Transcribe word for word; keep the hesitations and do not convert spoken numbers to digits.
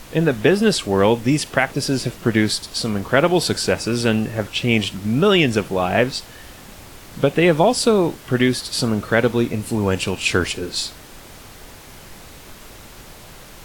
In the business world, these practices have produced some incredible successes and have changed millions of lives, but they have also produced some incredibly influential churches.